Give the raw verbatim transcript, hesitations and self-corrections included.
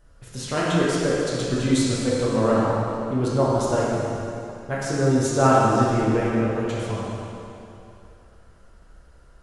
If the stranger expected to produce an effect on morale, he was not mistaken. Maximilian started as if he had been electrified.